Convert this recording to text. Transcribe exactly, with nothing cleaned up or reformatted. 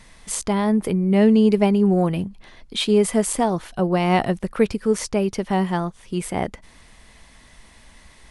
stands in no need of any warning. She is herself aware of the critical state of her health, he said.